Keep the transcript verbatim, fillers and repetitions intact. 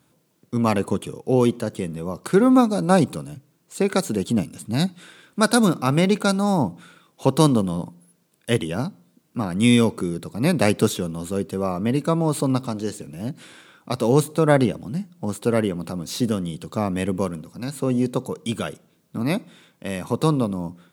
生まれ故郷大分県では車がないとね生活できないんですね。まあ多分アメリカのほとんどのエリア、まあニューヨークとかね大都市を除いてはアメリカもそんな感じですよね。あとオーストラリアもねオーストラリアも多分シドニーとかメルボルンとかねそういうとこ以外のね、えー、ほとんどの